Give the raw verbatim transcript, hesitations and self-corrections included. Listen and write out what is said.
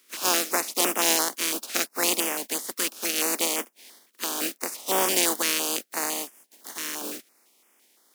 called Rush Limbaugh and Talk Radio basically created um, this whole new way of um,